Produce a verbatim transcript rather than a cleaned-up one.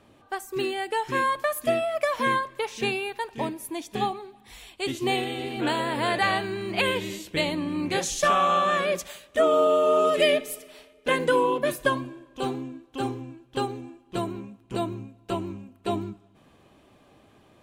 Was mir gehört, was dir gehört, wir scheren uns nicht drum. Ich nehme, denn ich bin gescheut. Du gibst, denn du bist dumm, dumm, dumm, dumm, dumm, dumm, dumm, dumm, dumm.